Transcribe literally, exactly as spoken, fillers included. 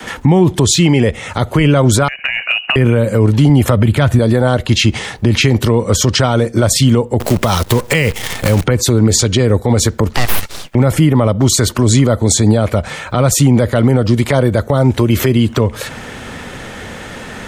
molto simile a quella usata per ordigni fabbricati dagli anarchici del centro sociale L'Asilo Occupato. È, è un pezzo del Messaggero, come se portasse una firma, la busta esplosiva consegnata alla sindaca, almeno a giudicare da quanto riferito